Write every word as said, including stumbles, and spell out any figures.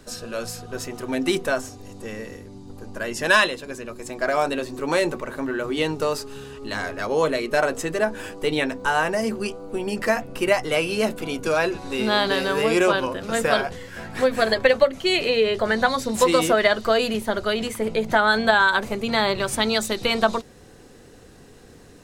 Los, los instrumentistas este, tradicionales, yo qué sé, los que se encargaban de los instrumentos, por ejemplo los vientos, la, la voz, la guitarra, etcétera, tenían a Danai Huinica, que era la guía espiritual de, no, no, no, de, del grupo. Fuerte, muy o sea, fuerte. Muy fuerte. Pero ¿por qué eh, comentamos un poco sí. sobre Arcoiris? Arcoiris, esta banda argentina de los años setenta. ¿Por